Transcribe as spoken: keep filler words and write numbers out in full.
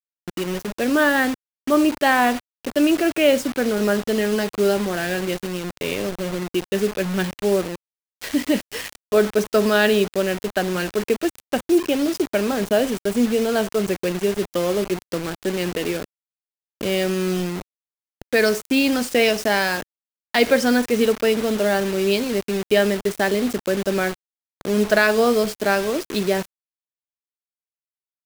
sentirme súper mal, vomitar, que también creo que es súper normal tener una cruda moral al día siguiente, o sea, sentirte súper mal por, por pues tomar y ponerte tan mal, porque pues te estás sintiendo súper mal, ¿sabes? Estás sintiendo las consecuencias de todo lo que tomaste el día anterior. Um, pero sí, no sé, o sea, hay personas que sí lo pueden controlar muy bien y definitivamente salen, se pueden tomar un trago, dos tragos y ya